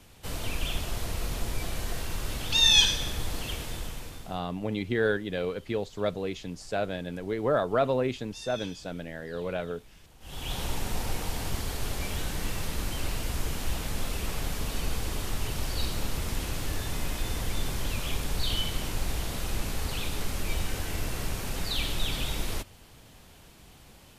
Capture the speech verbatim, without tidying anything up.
Um, when you hear, you know, appeals to Revelation seven, and that we, we're a Revelation seven seminary or whatever.